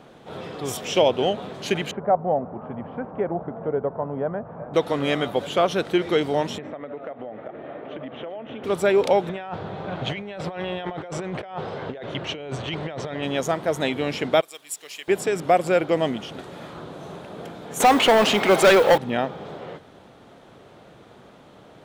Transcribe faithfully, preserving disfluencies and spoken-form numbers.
Tu z przodu, czyli przy kabłonku, czyli wszystkie ruchy, które dokonujemy, dokonujemy w obszarze tylko i wyłącznie samego kabłonka. Czyli przełącznik rodzaju ognia, dźwignia zwalniania magazynka, jak i przez dźwignia zwalniania zamka znajdują się bardzo blisko siebie, co jest bardzo ergonomiczne. Sam przełącznik rodzaju ognia